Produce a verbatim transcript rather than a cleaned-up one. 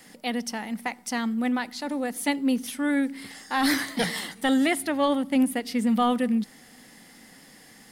editor. In fact, um, when Mike Shuttleworth sent me through uh, the list of all the things that she's involved in,